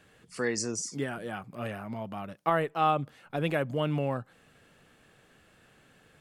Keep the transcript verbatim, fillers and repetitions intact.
phrases. Yeah, yeah. Oh, yeah, I'm all about it. All right, um, I think I have one more.